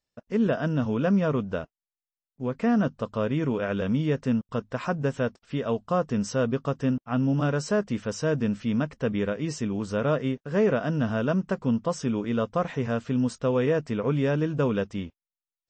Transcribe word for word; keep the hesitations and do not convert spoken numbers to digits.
إلا أنه لم يرد. وكانت تقارير إعلامية قد تحدثت في أوقات سابقة عن ممارسات فساد في مكتب رئيس الوزراء، غير أنها لم تكن تصل إلى طرحها في المستويات العليا للدولة.